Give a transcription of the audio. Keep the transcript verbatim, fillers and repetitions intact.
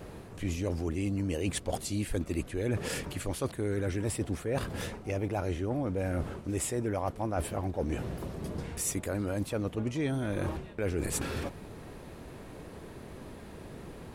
plusieurs volets numériques, sportifs, intellectuels, qui font en sorte que la jeunesse sait tout faire. Et avec la région, eh ben, on essaie de leur apprendre à faire encore mieux. C'est quand même un tiers de notre budget, hein, la jeunesse.